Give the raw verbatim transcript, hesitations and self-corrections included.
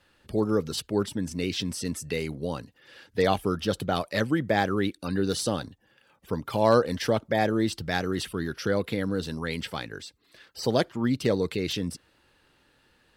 Supporter of the Sportsman's Nation since day one. They offer just about every battery under the sun, from car and truck batteries to batteries for your trail cameras and rangefinders. Select retail locations